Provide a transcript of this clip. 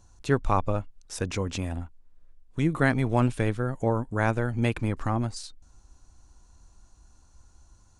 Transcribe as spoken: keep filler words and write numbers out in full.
"Dear Papa," said Georgiana, "will you grant me one favor, or rather make me a promise?"